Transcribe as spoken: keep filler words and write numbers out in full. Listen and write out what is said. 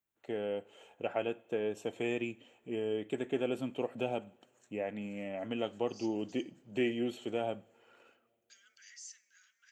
آه، رحلات آه، سفاري. آه، كده كده لازم تروح دهب، يعني اعمل لك برضو دي, دي يوز في دهب.